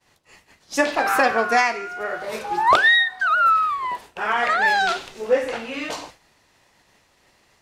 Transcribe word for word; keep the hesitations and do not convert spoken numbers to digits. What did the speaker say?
She'll have several daddies for her baby. All right, baby. Well, listen, you